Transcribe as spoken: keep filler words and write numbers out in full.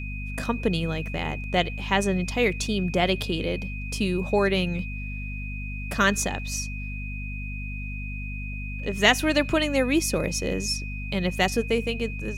company like that that has an entire team dedicated to hoarding concepts, if that's where they're putting their resources, and if that's what they think it,